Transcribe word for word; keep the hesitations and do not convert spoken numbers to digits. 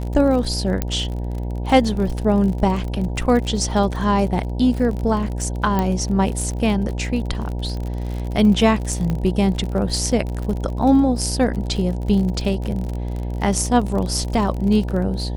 thorough search. Heads were thrown back and torches held high that eager Black's eyes might scan the treetops, and Jackson began to grow sick with the almost certainty of being taken, as several stout Negroes